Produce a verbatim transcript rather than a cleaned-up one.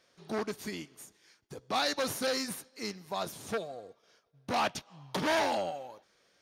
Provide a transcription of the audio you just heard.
good things. The Bible says in verse four, but God